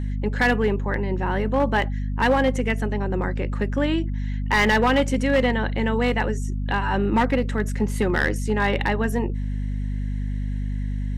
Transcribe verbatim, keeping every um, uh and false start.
incredibly important and valuable, but I wanted to get something on the market quickly, and I wanted to do it in a in a way that was um, marketed towards consumers. You know, I, I wasn't